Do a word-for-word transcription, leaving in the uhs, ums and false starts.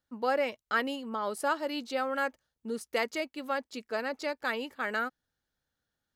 बरें आनी मांसाहारी जेवणांत नुस्त्याचें किंवा चिकनाचें कांयी खाणां?